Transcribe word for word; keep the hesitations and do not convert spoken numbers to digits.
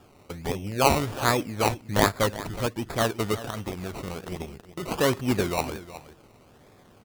The long height long method to help each other overcome the emotional eating. Let's go through the laws.